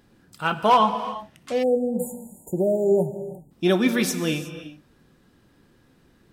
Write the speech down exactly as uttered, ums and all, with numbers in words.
I'm Paul. And today, you know, we've recently